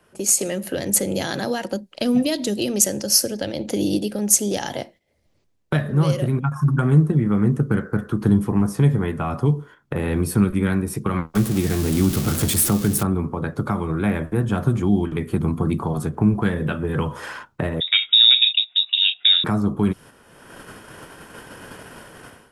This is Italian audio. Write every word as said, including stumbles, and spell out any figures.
Tantissima influenza indiana. Guarda, è un viaggio che io mi sento assolutamente di, di consigliare, Beh, no, ti davvero. ringrazio veramente vivamente per, per tutte le informazioni che mi hai dato. Eh, mi sono di grande, sicuramente di grande aiuto perché ci stavo pensando un po', ho detto, cavolo, lei ha viaggiato giù, le chiedo un po' di cose. Comunque, davvero, eh, in caso poi